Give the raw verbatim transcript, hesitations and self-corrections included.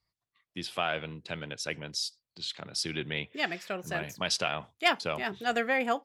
these five and ten minute segments just kind of suited me. Yeah, makes total sense. My, my style. Yeah. So yeah, no, they're very helpful.